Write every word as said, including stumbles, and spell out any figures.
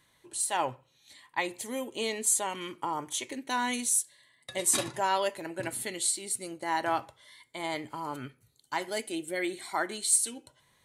So I threw in some um, chicken thighs and some garlic, and I'm going to finish seasoning that up. And um, I like a very hearty soup.